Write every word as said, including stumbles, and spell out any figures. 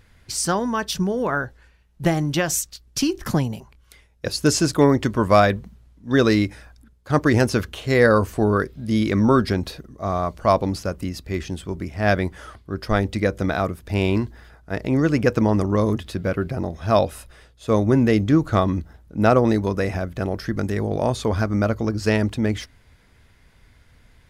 So much more than just teeth cleaning. Yes, this is going to provide really comprehensive care for the emergent uh, problems that these patients will be having. We're trying to get them out of pain uh, and really get them on the road to better dental health. So when they do come, not only will they have dental treatment, they will also have a medical exam to make sure